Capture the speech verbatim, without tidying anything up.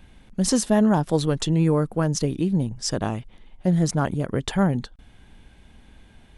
"Missus Van Raffles went to New York Wednesday evening," said I, "and has not yet returned."